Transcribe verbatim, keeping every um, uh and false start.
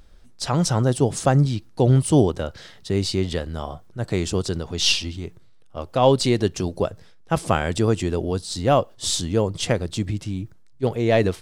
常常在做翻译工作的这一些人哦，那可以说真的会失业。呃，高阶的主管他反而就会觉得，我只要使用 ChatGPT， 用 A I 的